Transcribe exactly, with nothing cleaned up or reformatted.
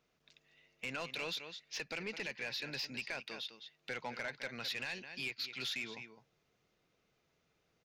En otros, se permite la creación de sindicatos, pero con carácter nacional y exclusivo.